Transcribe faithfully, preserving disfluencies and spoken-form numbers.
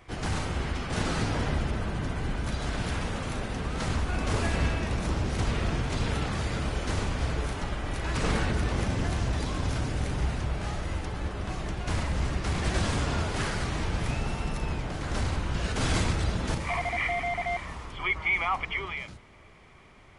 Alpha Juliet.